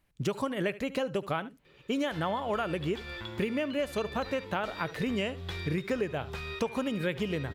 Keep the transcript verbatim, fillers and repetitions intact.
ᱡᱚᱠᱷᱚᱱ ᱤᱞᱮᱠᱴᱨᱤᱠᱮᱞ ᱫᱚᱠᱟᱱ ᱤᱧᱟᱹᱜ ᱱᱟᱣᱟ ᱚᱲᱟᱜ ᱞᱟᱹᱜᱤᱫ ᱯᱨᱤᱢᱤᱭᱟᱢ ᱨᱮ ᱥᱚᱨᱯᱷᱟᱛᱮ ᱛᱟᱨ ᱟᱹᱠᱷᱨᱤᱧᱮ ᱨᱤᱠᱟᱹ ᱞᱮᱫᱟ ᱛᱚᱠᱷᱚᱱᱤᱧ ᱨᱟᱹᱜᱤ ᱞᱮᱱᱟ ᱾